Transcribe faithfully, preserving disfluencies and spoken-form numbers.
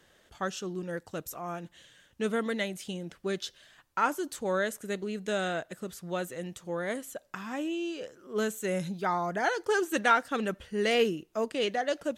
partial lunar eclipse on November nineteenth, which as a Taurus, because I believe the eclipse was in Taurus, I, listen, y'all, that eclipse did not come to play. Okay, that eclipse